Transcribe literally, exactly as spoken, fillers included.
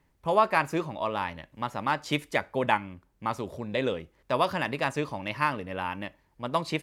เพราะว่าการซื้อของออนไลน์เนี่ยมันสามารถชิฟต์จากโกดังมาสู่คุณได้เลยแต่ว่าขณะที่การซื้อของในห้างหรือในร้านเนี่ยมันต้องชิฟ